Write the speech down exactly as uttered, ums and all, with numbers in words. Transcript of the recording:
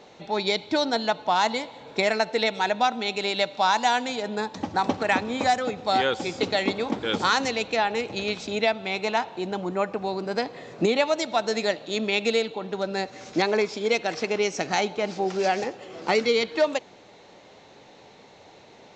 ഇപ്പോൾ ഏറ്റവും നല്ല പാല് കേരളത്തിലെ മലബാർ മേഖലയിലെ പാലാണ് എന്ന് നമുക്കൊരു അംഗീകാരവും ഇപ്പോൾ കിട്ടിക്കഴിഞ്ഞു. ആ നിലയ്ക്കാണ് ഈ ക്ഷീര മേഖല ഇന്ന് മുന്നോട്ട് പോകുന്നത്. നിരവധി പദ്ധതികൾ ഈ മേഖലയിൽ കൊണ്ടുവന്ന് ഞങ്ങൾ ഈ ക്ഷീര കർഷകരെ സഹായിക്കാൻ പോകുകയാണ്. അതിൻ്റെ ഏറ്റവും